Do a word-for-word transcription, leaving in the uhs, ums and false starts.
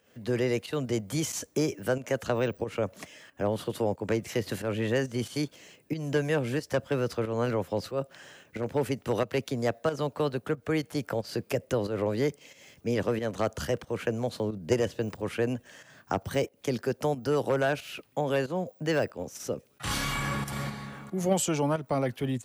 de l'élection des dix et vingt-quatre avril prochains. Alors on se retrouve en compagnie de Christopher Gégès d'ici une demi-heure juste après votre journal, Jean-François. J'en profite pour rappeler qu'il n'y a pas encore de club politique en ce quatorze janvier, mais il reviendra très prochainement, sans doute dès la semaine prochaine, après quelques temps de relâche en raison des vacances. Ouvrons ce journal par l'actualité.